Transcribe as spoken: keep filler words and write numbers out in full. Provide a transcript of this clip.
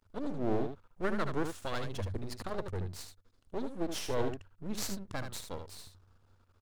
On the wall were a number of fine Japanese colour prints, all of which showed recent damp spots.